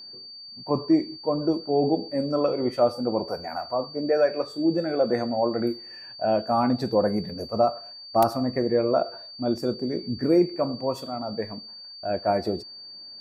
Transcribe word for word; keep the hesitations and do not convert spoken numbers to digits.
കൊത്തി കൊണ്ടുപോകും എന്നുള്ള ഒരു വിശ്വാസത്തിൻ്റെ പുറത്ത് തന്നെയാണ്. അപ്പോൾ അതിൻ്റേതായിട്ടുള്ള സൂചനകൾ അദ്ദേഹം ഓൾറെഡി കാണിച്ചു തുടങ്ങിയിട്ടുണ്ട്. ഇപ്പോൾ ദാ ബാഴ്സലോണയ്ക്കെതിരെയുള്ള മത്സരത്തിൽ ഗ്രേറ്റ് കമ്പോഷറാണ് അദ്ദേഹം കാഴ്ചവെച്ചത്.